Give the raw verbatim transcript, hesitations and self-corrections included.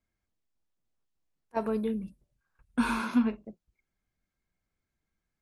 Tá bom de dormir.